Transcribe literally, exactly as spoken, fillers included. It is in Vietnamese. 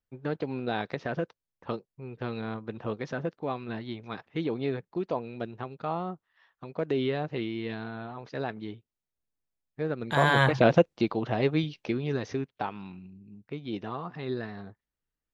Nói chung là cái sở thích thường thường à, bình thường cái sở thích của ông là gì, mà ví dụ như là cuối tuần mình không có không có đi á, thì à, ông sẽ làm gì? Nếu là mình có một cái À, sở thích gì cụ thể, ví kiểu như là sưu tầm cái gì đó, hay là